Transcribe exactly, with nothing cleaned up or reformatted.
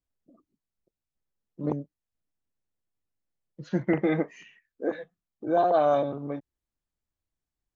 Mình ra là mình